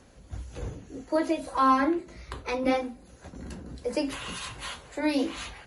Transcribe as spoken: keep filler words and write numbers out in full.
put it on, and then it's like three.